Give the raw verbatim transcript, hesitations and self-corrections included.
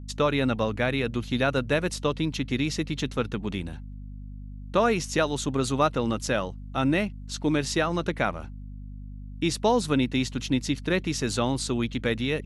История на България до хиляда деветстотин четиридесет и четвърта година. То е изцяло с образователна цел, а не с комерциална такава. Използваните източници в трети сезон са Уикипедия